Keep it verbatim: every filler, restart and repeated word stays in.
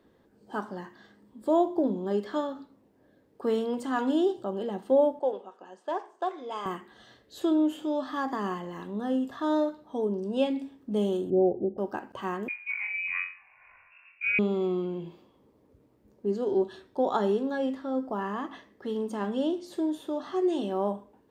hoặc là vô cùng ngây thơ. 굉장히 có nghĩa là vô cùng hoặc là rất rất là. 순수하다 là ngây thơ, hồn nhiên. 네요 yêu cầu cảm thán. uhm, ví dụ cô ấy ngây thơ quá. 굉장히 순수하네요.